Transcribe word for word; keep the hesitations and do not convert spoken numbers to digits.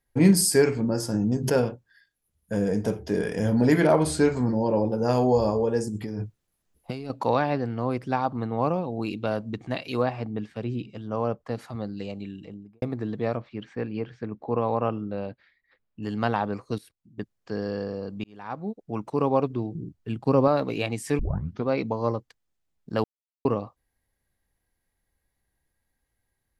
مين السيرف مثلا ان انت آه، انت بت... يعني هم ليه بيلعبوا السيرف من ورا؟ ولا ده هو هو لازم كده؟ هي قواعد ان هو يتلعب من ورا، ويبقى بتنقي واحد من الفريق اللي هو بتفهم اللي يعني ال- الجامد اللي بيعرف يرسل يرسل الكرة ورا ال- للملعب الخصم بت بيلعبوا. والكرة برضو الكرة بقى يعني السيرف بقى يبقى غلط لو الكرة